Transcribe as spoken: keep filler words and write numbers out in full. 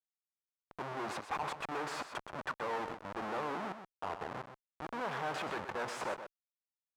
It was a posthumous twenty twelve The Known album. Nina Hazard addressed that